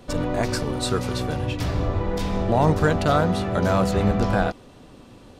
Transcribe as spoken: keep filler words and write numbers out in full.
It's an excellent surface finish. Long print times are now a thing of the past.